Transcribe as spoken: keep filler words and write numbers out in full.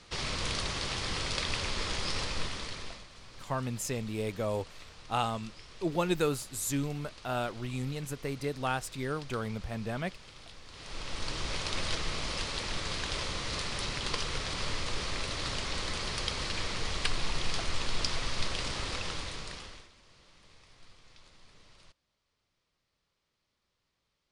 Carmen Sandiego. Um, one of those Zoom uh, reunions that they did last year during the pandemic.